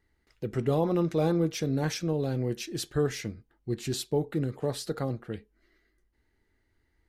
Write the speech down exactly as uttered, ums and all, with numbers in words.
The predominant language and national language is Persian, which is spoken across the country.